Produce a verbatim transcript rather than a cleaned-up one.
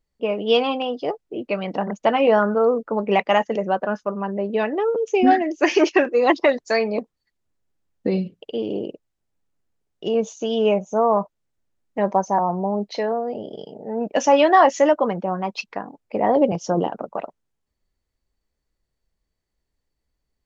que vienen ellos y que mientras me están ayudando, como que la cara se les va transformando y yo, no, sigo en el sueño, sigo en el sueño. Sí. Y, y sí, eso me pasaba mucho y, o sea, yo una vez se lo comenté a una chica que era de Venezuela, recuerdo.